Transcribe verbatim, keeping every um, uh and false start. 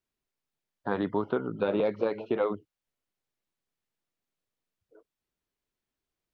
هاري بوتر ده ليه اجزاء كتير قوي.